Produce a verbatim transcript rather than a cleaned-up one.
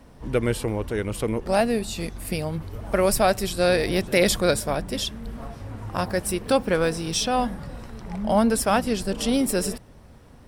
Da me samota jednostavno. Gledajući film, prvo shvatiš da je teško da shvatiš, a kad si to prevazišao, onda shvatiš da činjenica da se